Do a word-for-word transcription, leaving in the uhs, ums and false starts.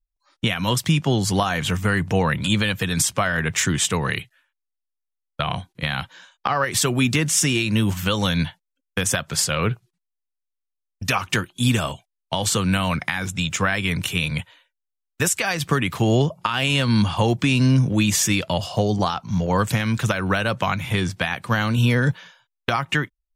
Yeah, most people's lives are very boring, even if it inspired a true story. So, yeah. All right, so we did see a new villain this episode. Doctor Ito, also known as the Dragon King. This guy's pretty cool. I am hoping we see a whole lot more of him because I read up on his background here. Doctor